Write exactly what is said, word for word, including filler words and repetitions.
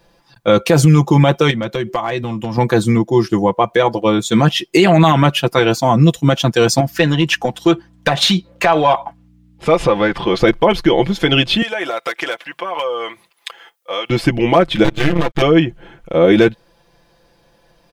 Euh, Kazunoko Matoi, Matoi pareil dans le donjon, Kazunoko je le vois pas perdre euh, ce match, et on a un match intéressant, un autre match intéressant, Fenrich contre Tachikawa. Ça, ça va être, ça va être pas mal parce qu'en plus Fenrichi là, il a attaqué la plupart euh, euh, de ses bons matchs, il a déjà eu Matoi, euh, il a